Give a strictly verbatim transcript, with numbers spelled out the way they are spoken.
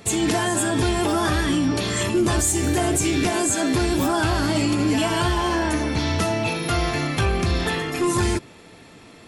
Тебя забываю, навсегда тебя забываю я.